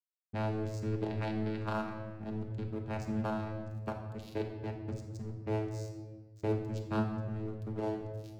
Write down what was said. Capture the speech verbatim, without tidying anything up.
Now you see the hanging high, and the people passing by. Stop the shit that listens to this. Filters found in the parade.